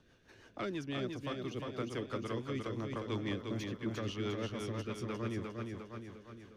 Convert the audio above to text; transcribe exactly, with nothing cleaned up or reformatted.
Ale nie zmienia to faktu, że potencjał kadrowy i tak naprawdę umiejętności piłkarzy Lecha są zdecydowanie